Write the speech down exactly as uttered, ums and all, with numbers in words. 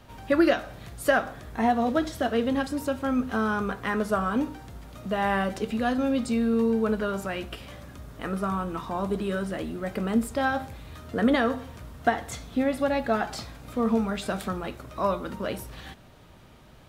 Here we go. So I have a whole bunch of stuff. I even have some stuff from um, Amazon that if you guys want me to do one of those like Amazon haul videos that you recommend stuff, let me know. But here's what I got for homeware stuff from like all over the place.